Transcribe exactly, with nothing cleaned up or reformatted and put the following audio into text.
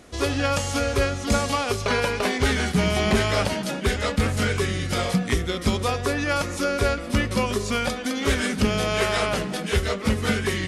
Ya eres la más querida, mi muñeca preferida, y de todas ellas eres mi consentida, mi muñeca, mi muñeca preferida.